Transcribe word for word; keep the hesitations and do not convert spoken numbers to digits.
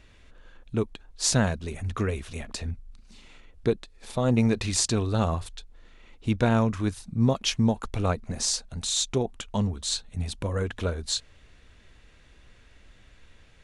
looked sadly and gravely at him, but finding that he still laughed, he bowed with much mock politeness and stalked onwards in his borrowed clothes.